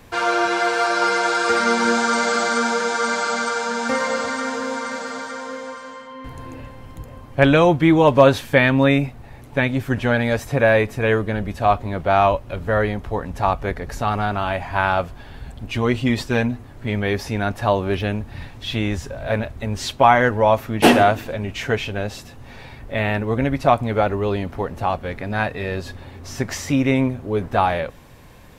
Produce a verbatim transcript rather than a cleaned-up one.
Hello, Be Well Buzz family. Thank you for joining us today. Today we're going to be talking about a very important topic. Oksana and I have Joy Houston, who you may have seen on television. She's an inspired raw food chef and nutritionist. And we're going to be talking about a really important topic, and that is succeeding with diet.